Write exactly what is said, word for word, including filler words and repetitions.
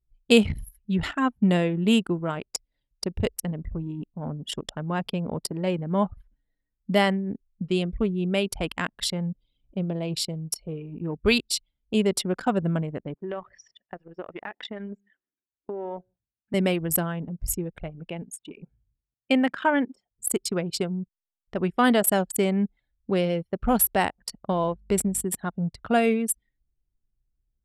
if you have no legal right to put an employee on short-time working or to lay them off, then the employee may take action in relation to your breach, either to recover the money that they've lost as a result of your actions, or they may resign and pursue a claim against you. In the current situation that we find ourselves in, with the prospect of businesses having to close,